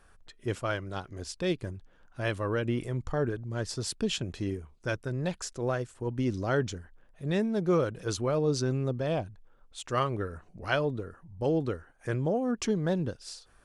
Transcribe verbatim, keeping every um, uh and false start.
If I am not mistaken, I have already imparted my suspicion to you that the next life will be larger, and in the good as well as in the bad, stronger, wilder, bolder, and more tremendous.